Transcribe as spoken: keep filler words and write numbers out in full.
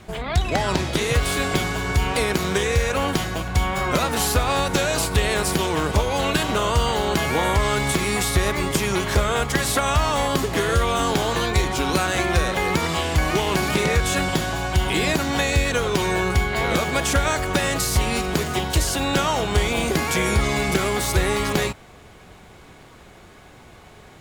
One gets you in the middle of the sawdust dance floor, holding on. One, two, step into a country song. Girl, I wanna get you like that. Wanna get you in the middle of my truck bench seat with you kissing on me. Do those things make